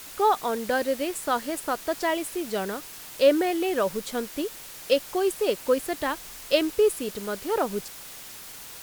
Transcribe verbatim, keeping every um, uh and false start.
ଙ୍କ ଅଣ୍ଡର୍‌ରେ ଶହେ ସତଚାଳିଶି ଜଣ ଏମ୍ଏଲ୍ଏ ରହୁଛନ୍ତି, ଏକୋଇଶ ଏକୋଇଶ ଟା ଏମ୍‌ପି ସିଟ୍ ମଧ୍ୟ ରହୁଛି ।